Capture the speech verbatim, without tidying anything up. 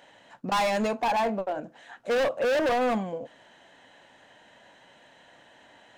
Baiano e o paraibano. Eu, eu amo